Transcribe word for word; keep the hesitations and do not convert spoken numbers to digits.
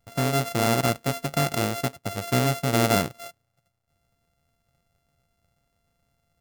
actividad artística y discapacitación cerebral.